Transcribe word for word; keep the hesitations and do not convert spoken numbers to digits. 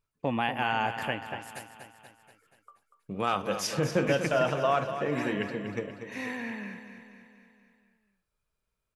For my uh, current task. Wow, that's that's a lot of things that you're doing.